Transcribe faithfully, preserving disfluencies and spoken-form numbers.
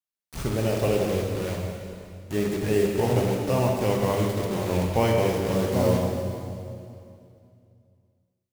Menee paljon että jenkit ei kohde, mutta ammattialkaa yhtä kun on ollut paikallisaikaa.